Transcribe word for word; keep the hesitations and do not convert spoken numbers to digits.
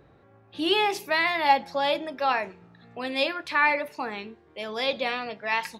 He and his friend had played in the garden. When they were tired of playing, they lay down in the grass and